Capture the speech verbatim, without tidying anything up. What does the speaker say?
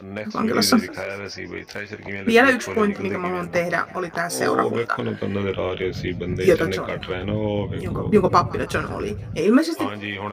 vankilassa. Vielä yksi pointti, mikä mä haluan tehdä, oli tää seurakunta, jota John, jonka, jonka pappina John oli. Ja ilmeisesti